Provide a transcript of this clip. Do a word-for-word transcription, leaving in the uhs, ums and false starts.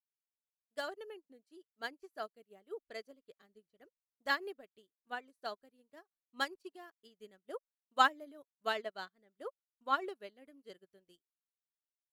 Government నుంచి మంచి సౌకర్యాలు ప్రజలకి అందించడం, దాన్ని బట్టి వాళ్ళు సౌకర్యంగా, మంచిగా ఈ దినంలో వాళ్ళలో వాళ్ళ వాహనంలో వాళ్ళు వెళ్ళడం జరుగుతుంది.